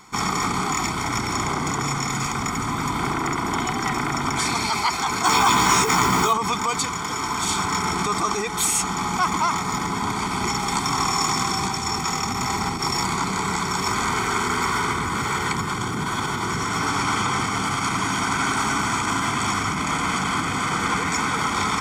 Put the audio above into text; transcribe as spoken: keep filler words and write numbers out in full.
Dowód macie to to dyps.